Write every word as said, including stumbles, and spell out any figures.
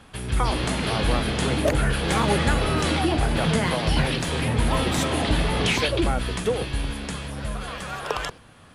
Power. I would not forget that. Set by the door.